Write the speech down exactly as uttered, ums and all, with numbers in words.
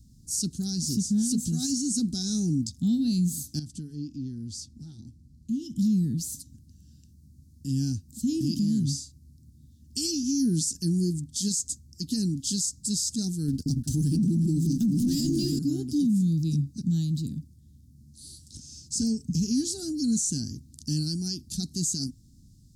Surprises. Surprises. Surprises abound. Always. After eight years. Wow. Eight years. Yeah. Say it eight again. years. Eight years, and we've just, again, just discovered a brand new movie. A brand new Goldblum movie, mind you. So, here's what I'm going to say, and I might cut this out.